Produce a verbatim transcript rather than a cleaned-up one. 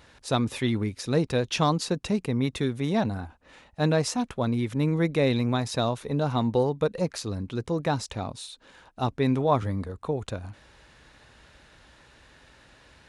Some three weeks later, chance had taken me to Vienna, and I sat one evening regaling myself in a humble but excellent little Gasthaus up in the Warringer Quarter.